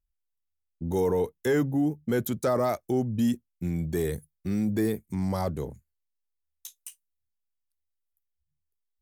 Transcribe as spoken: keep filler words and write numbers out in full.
gụrụ egwu metụtara obi nde ndị mmadụ.